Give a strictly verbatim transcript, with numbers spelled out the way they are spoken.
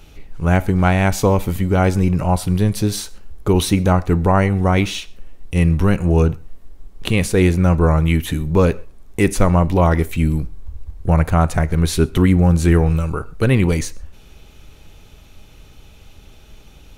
Laughing my ass off. If you guys need an awesome dentist, go see Doctor Brian Reich in Brentwood. Can't say his number on YouTube, but it's on my blog if you want to contact him. It's a three one zero number. But anyways,